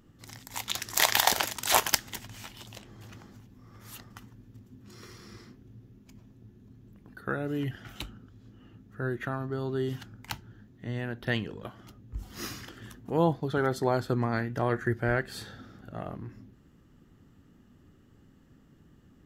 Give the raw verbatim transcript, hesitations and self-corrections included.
Krabby, Fairy Charm ability, and a Tangela. Well, looks like that's the last of my Dollar Tree packs. Um,